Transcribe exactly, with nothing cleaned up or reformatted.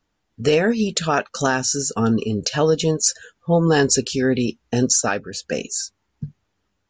There he taught classes on intelligence, homeland security, and cyberspace.